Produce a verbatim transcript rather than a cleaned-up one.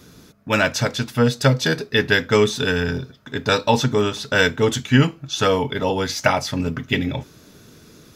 when I touch it, first touch it, it uh, goes, uh, it also goes uh, go to queue, so it always starts from the beginning of